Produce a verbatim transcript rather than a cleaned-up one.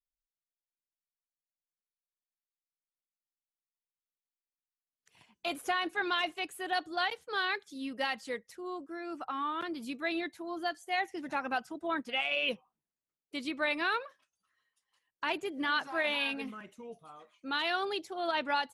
It's time for my Fix It Up Life Marked. You got your tool groove on. Did you bring your tools upstairs? Because we're talking about tool porn today. Did you bring them? I did not bring my tool pouch. My only tool I brought